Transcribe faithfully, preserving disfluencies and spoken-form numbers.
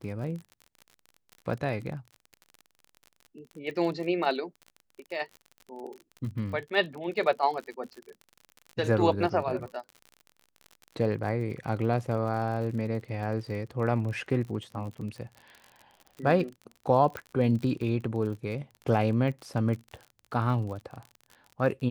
है भाई, पता है क्या? ये तो मुझे नहीं मालूम, ठीक है, तो हम्म, बट मैं ढूंढ के बताऊंगा तेरे को अच्छे से। चल तू ज़रूर अपना ज़रूर सवाल ज़रूर। बता। चल भाई, अगला सवाल मेरे ख्याल से थोड़ा मुश्किल पूछता हूँ तुमसे। भाई, हम्म कॉप ट्वेंटी एट बोल के क्लाइमेट समिट कहाँ हुआ था, और